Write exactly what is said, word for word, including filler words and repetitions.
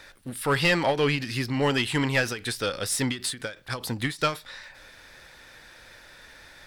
For him, although he he's more than a human, he has like just a, a symbiote suit that helps him do stuff.